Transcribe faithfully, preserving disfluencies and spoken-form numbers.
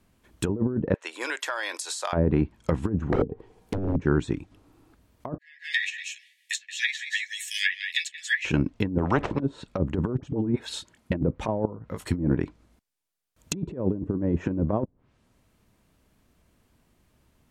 delivered at the Unitarian Society of Ridgewood in New Jersey. Our congregation is a refined inspiration in the richness of diverse beliefs and the power of community. Detailed information about